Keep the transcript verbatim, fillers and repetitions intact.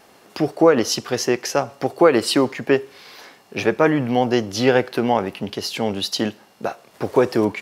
pourquoi elle est si pressée que ça? Pourquoi elle est si occupée? Je ne vais pas lui demander directement avec une question du style bah, « Pourquoi tu es occupé ?»